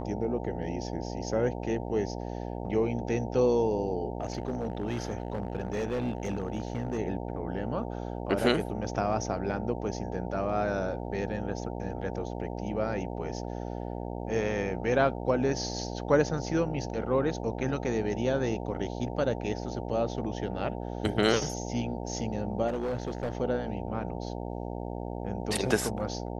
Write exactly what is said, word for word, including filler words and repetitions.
entiendo lo que me dices. Y sabes que, pues, yo intento, así como tú dices, comprender el, el origen del problema. Ahora que Ujú. tú me estabas hablando, pues intentaba ver en, restro- en retrospectiva y pues eh, ver a cuáles, cuáles han sido mis errores o qué es lo que debería de corregir para que esto se pueda solucionar. Ujú. Sin, sin embargo, esto está fuera de mis manos. Entonces, Sientes, como es,